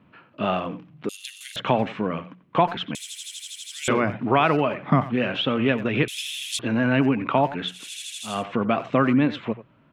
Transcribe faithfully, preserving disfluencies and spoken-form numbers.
uh, the called for a caucus meeting. So right away. Huh. Yeah. So yeah, they hit, and then they wouldn't caucus uh, for about thirty minutes before